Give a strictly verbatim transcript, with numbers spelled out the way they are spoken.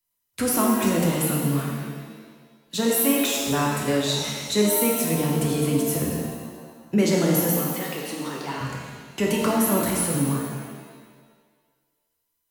Tout semble plus intéressant que moi. Je le sais que je suis plate, là. Je, je le sais que tu veux garder tes vieilles habitudes. Mais j'aimerais ça sentir que tu me regardes, que t'es concentré sur moi.